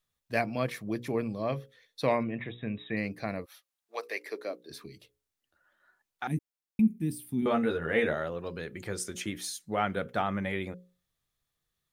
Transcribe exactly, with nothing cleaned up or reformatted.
that much with Jordan Love. So I'm interested in seeing kind of what they cook up this week. I think this flew under the radar a little bit because the Chiefs wound up dominating